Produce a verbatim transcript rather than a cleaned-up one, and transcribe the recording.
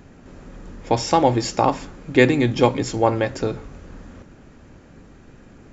For some of his staff getting a job is one matter